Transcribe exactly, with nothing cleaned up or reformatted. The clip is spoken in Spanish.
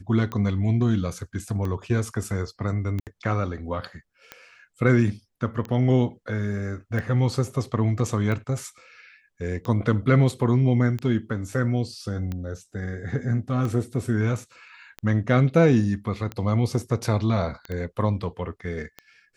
articula con el mundo y las epistemologías que se desprenden de cada lenguaje. Freddy, te propongo, eh, dejemos estas preguntas abiertas, eh, contemplemos por un momento y pensemos en, este, en todas estas ideas. Me encanta y pues retomemos esta charla eh, pronto porque